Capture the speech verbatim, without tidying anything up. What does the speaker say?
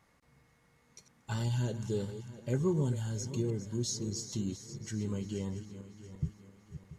I had the "everyone has Gary Busey's teeth" dream again.